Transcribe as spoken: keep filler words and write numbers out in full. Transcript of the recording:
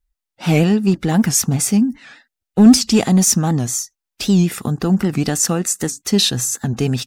hell wie blankes Messing, und die eines Mannes, tief und dunkel wie das Holz des Tisches, an dem ich